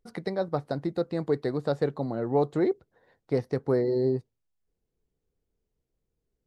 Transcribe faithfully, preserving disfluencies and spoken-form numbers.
que tengas bastantito tiempo y te gusta hacer como el road trip, que este pues